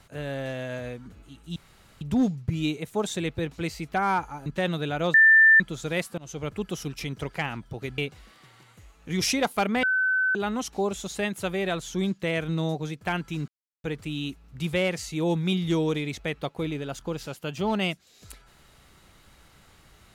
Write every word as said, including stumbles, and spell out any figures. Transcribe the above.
eh, i, i dubbi e forse le perplessità all'interno della rosa restano soprattutto sul centrocampo, che deve riuscire a far meglio l'anno scorso senza avere al suo interno così tanti interpreti diversi o migliori rispetto a quelli della scorsa stagione.